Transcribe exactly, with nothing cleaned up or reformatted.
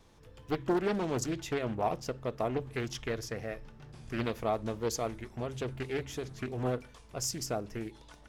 Victoria में मजीद छह अमवात, सबका ताल्लुक एज केयर से है। तीन अफराद नब्बे साल की उम्र जबकि एक शख्स की उम्र अस्सी साल थी।